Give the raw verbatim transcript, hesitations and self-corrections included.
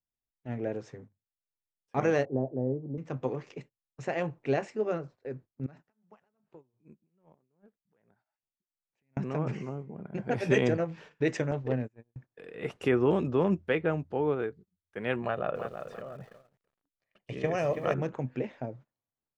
Ah, claro, sí. Ahora, Sí. la, la, la de David Lynch tampoco es que. es- O sea, es un clásico, pero eh, no es tan buena tampoco. No, no es buena. No es tan No, buena. no es buena. De hecho, Sí. no, de hecho, no es Eh, buena. Sí. Es que Don, Don peca un poco de tener malas adaptaciones. Es que, Porque bueno, es muy compleja.